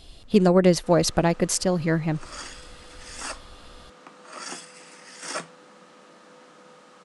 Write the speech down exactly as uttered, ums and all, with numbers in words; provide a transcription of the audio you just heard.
He lowered his voice, but I could still hear him.